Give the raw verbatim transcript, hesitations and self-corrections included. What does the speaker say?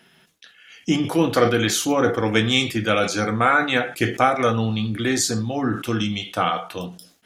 Incontra delle suore provenienti dalla Germania che parlano un inglese molto limitato.